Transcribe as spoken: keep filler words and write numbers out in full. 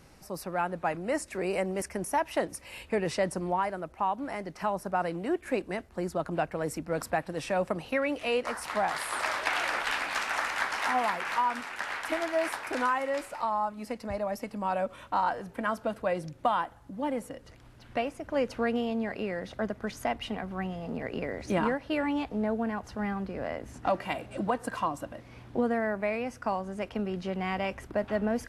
Also surrounded by mystery and misconceptions. Here to shed some light on the problem and to tell us about a new treatment, please welcome Doctor Lacey Brooks back to the show from Hearing Aid Express. All right. Um, tinnitus, tinnitus, um, you say tomato, I say tomato. Uh, it's pronounced both ways, but what is it? Basically, it's ringing in your ears, or the perception of ringing in your ears. Yeah. You're hearing it, and no one else around you is. Okay. What's the cause of it? Well, there are various causes. It can be genetics, but the most